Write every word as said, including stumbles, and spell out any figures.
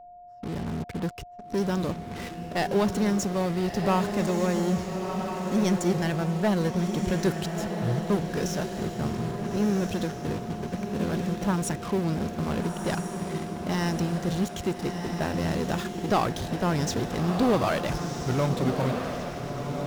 genom produktsidan då. Eh, återigen så var vi ju tillbaka då i, i en tid när det var väldigt mycket produktfokus. Att liksom, in med produkter, produkter. Det var liksom transaktionen som var det viktiga. Eh, det är inte riktigt riktigt där vi är idag, idag i dagens retail, men då var det det. Hur långt har vi kommit